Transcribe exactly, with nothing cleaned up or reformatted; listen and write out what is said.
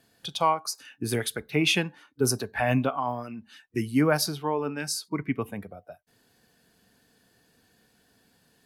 to talks? Is there expectation? Does it depend on the U S's role in this? What do people think about that?